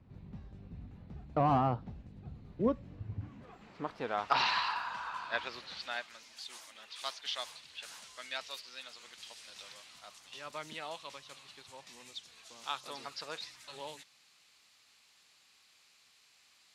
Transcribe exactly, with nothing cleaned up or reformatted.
Ah. What? Was macht ihr da? Ah. Er hat versucht zu snipen im Zug und hat es fast geschafft. Ich hab, bei mir hat es ausgesehen, als ob er getroffen hätte, aber er hat's nicht. Ja, bei mir auch, aber ich habe nicht getroffen und es war... Achtung, also, komm zurück. Wow.